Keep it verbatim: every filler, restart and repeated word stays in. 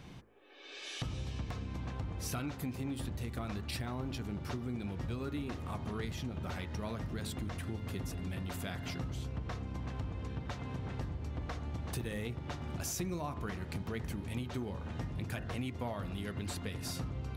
Sun continues to take on the challenge of improving the mobility and operation of the hydraulic rescue toolkits and manufacturers. Today, a single operator can break through any door and cut any bar in the urban space,